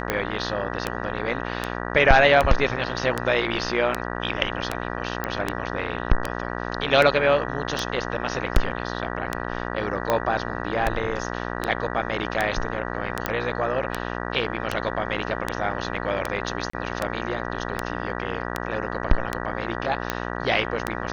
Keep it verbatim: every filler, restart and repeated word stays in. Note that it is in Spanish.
veo Yeso de segundo nivel, pero ahora llevamos diez años en segunda división y de ahí no salimos, no salimos del pozo. Y luego lo que veo muchos es temas selecciones, o sea, plan Eurocopas, Mundiales, la Copa América este año como hay mujeres de Ecuador, eh, vimos la Copa América porque estábamos en Ecuador, de hecho, visitando su familia, entonces coincidió que la Eurocopa con la Copa América, y ahí pues vimos